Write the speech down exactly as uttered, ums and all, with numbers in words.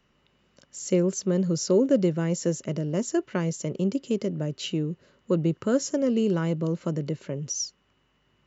salesmen who sold the devices at a lesser price than indicated by Chew would be personally liable for the difference